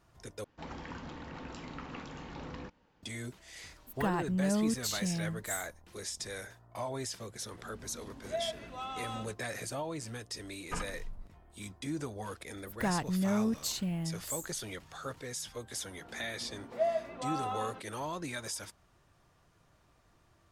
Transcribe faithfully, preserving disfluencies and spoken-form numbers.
that the do. One got of the best no pieces of advice chance. that I ever got was to always focus on purpose over position. And what that has always meant to me is that you do the work and the rest got will follow. No chance. So focus on your purpose, focus on your passion, do the work, and all the other stuff